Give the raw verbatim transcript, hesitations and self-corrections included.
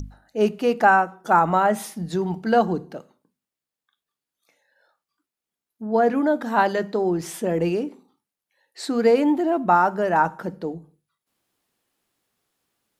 एकेका कामास जुंपलं होतं. वरुण घालतो सडे, सुरेंद्र बाग राखतो.